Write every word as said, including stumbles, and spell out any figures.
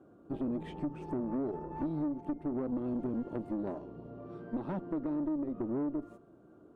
as an excuse for war. He used it to remind them of love. Mahatma Gandhi made the word of